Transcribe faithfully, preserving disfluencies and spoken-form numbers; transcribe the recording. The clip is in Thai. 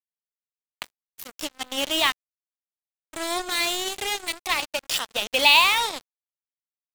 ถึงวันนี้หรือยังรู้ไหมเรื่องนั้นกลายเป็นข่าวใหญ่ไปแล้ว